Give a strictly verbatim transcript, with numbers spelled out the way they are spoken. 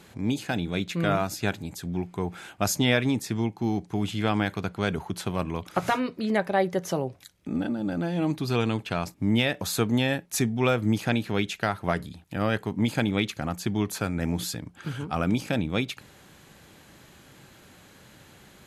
Míchaný vajíčka hmm. s jarní cibulkou. Vlastně jarní cibulku používáme jako takové dochucovadlo. A tam ji nakrájíte celou? Ne, ne, ne, ne, jenom tu zelenou část. Mně osobně cibule v míchaných vajíčkách vadí. Jo, jako míchaný vajíčka na cibulce nemusím. Hmm. Ale míchaný vajíčka